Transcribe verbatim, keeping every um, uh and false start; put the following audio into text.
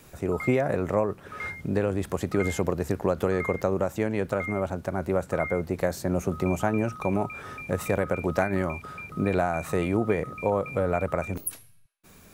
La cirugía, el rol de los dispositivos de soporte circulatorio de corta duración y otras nuevas alternativas terapéuticas en los últimos años, como el cierre percutáneo de la C I V o la reparación.